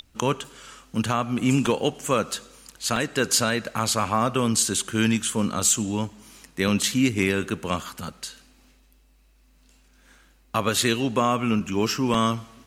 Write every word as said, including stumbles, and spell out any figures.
Gott und haben ihm geopfert seit der Zeit Asarhadons, des Königs von Assur, der uns hierher gebracht hat. Aber Zerubabel und Joschua